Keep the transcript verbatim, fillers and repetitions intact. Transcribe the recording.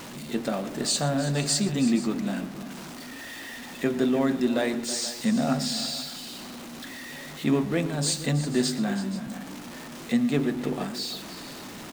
it out is uh, an exceedingly good land. If the Lord delights in us, He will bring us into this land and give it to us.